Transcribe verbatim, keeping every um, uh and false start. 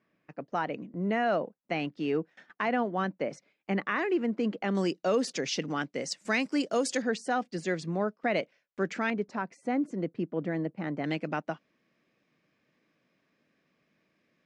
Applauding. No, thank you. I don't want this. And I don't even think Emily Oster should want this. Frankly, Oster herself deserves more credit for trying to talk sense into people during the pandemic about the